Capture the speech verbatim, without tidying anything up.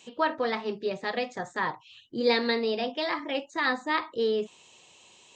el cuerpo las empieza a rechazar y la manera en que las rechaza es